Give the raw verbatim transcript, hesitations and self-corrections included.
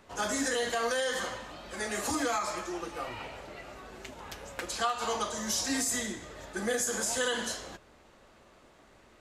Dat iedereen kan leven. En in een goede huis bedoel ik dan. Het gaat erom dat de justitie de mensen beschermt